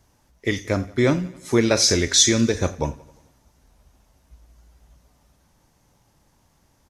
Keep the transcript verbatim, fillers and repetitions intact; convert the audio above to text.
El campeón fue la selección de Japón.